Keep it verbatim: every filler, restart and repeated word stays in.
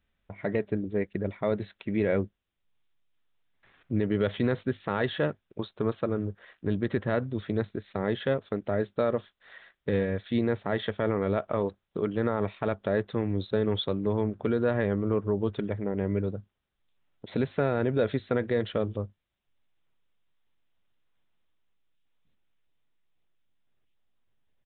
الحاجات اللي زي كده، الحوادث الكبيرة أوي، إن بيبقى في ناس لسه عايشة وسط مثلا إن البيت اتهد وفي ناس لسه عايشة، فأنت عايز تعرف آه، في ناس عايشة فعلا ولا لأ، وتقول لنا على الحالة بتاعتهم وإزاي نوصل لهم. كل ده هيعمله الروبوت اللي احنا هنعمله ده، بس لسه هنبدأ فيه السنة الجاية إن شاء الله.